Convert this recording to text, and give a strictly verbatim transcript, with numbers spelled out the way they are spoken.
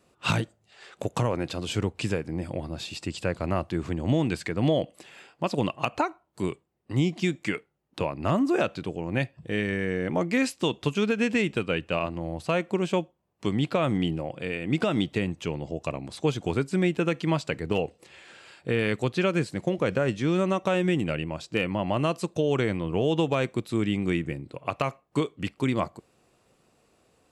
はい。ここからはね、ちゃんと収録機材でね、お話ししていきたいかなというふうに思うんですけども、まずこのアタックにひゃくきゅうじゅうきゅうとは何ぞやっていうところね、えー、まあゲスト途中で出ていただいたあの、サイクルショップ三上の、えー、三上店長の方からも少しご説明いただきましたけど、えー、こちらですね、今回だいじゅうななかいめになりまして、まあ真夏恒例のロードバイクツーリングイベント、アタックびっくりマーク。